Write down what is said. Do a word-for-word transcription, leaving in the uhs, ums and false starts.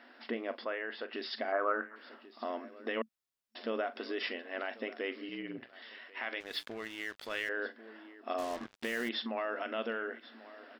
drafting a player such as Skylar, um, they were to fill that position, and I think they viewed having this four-year player, um, very smart, another